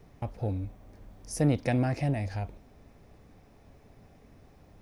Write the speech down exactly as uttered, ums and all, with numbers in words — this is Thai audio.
ครับผมสนิทกันมากแค่ไหนครับ